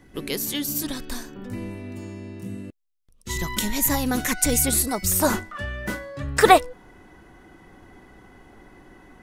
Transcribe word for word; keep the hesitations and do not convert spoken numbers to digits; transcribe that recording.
이렇게 쓸쓸하다. 이렇게 회사에만 갇혀있을 순 없어. 그래!